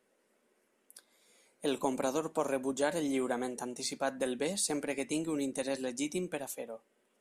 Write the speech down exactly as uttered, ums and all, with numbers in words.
El comprador pot rebutjar el lliurament anticipat del bé sempre que tingui un interès legítim per a fer-ho.